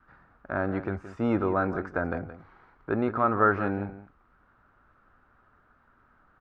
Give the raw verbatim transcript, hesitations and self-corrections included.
and you can see the lens extending. The Nikon version